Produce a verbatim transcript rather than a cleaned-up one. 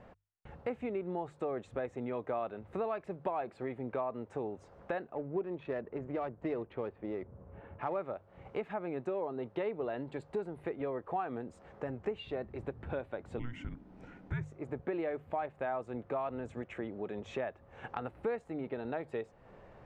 If you need more storage space in your garden, for the likes of bikes or even garden tools, then a wooden shed is the ideal choice for you. However, if having a door on the gable end just doesn't fit your requirements, then this shed is the perfect solution. This is the Bilio five thousand Gardener's Retreat wooden shed, and the first thing you're going to notice